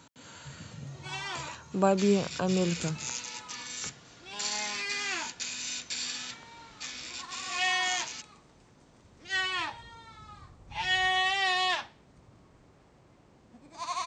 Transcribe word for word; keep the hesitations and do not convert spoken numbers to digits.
Бабья Амелька.